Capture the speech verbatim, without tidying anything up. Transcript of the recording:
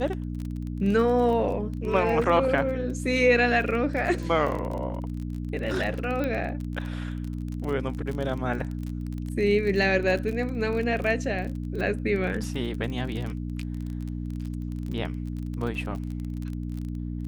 ¿Era? No. No, no roja. Sí, era la roja. No. Era la roja. Bueno, primera mala. Sí, la verdad tenía una buena racha. Lástima. Sí, venía bien. Bien, voy yo.